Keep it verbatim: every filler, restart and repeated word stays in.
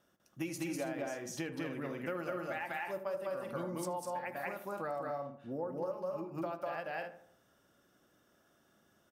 These two guys, guys did, did really, really good. There was, there was a backflip, back I think, I think or a moonsault backflip back from Wardlow, who, who thought that, that